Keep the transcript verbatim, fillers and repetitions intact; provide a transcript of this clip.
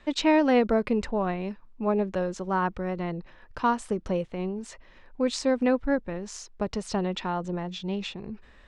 the chair lay a broken toy, one of those elaborate and costly playthings which serve no purpose but to stun a child's imagination.